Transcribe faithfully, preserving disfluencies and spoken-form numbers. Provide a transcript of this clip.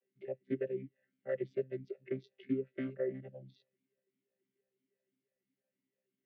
captivity. Our descendants embrace two of the Indian animals.